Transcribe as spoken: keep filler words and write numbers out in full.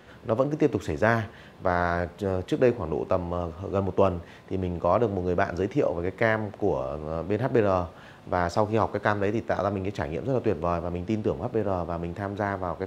nó vẫn cứ tiếp tục xảy ra. Và trước đây khoảng độ tầm gần một tuần thì mình có được một người bạn giới thiệu về cái cam của bên hát bê rờ. Và sau khi học cái cam đấy thì tạo ra mình cái trải nghiệm rất là tuyệt vời, và mình tin tưởng hát bê rờ và mình tham gia vào cái